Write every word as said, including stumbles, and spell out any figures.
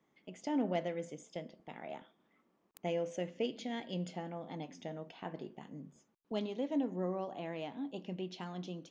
external weather-resistant barrier. They also feature internal and external cavity battens. When you live in a rural area, it can be challenging to